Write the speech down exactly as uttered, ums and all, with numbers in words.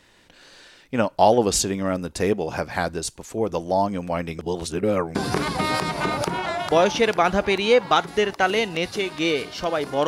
You know, all of us sitting around the table have had this before. The long and winding বয়সের বাঁধা পেরিয়ে বাদ্যের তালে নেচে গেয়ে সবাই বড়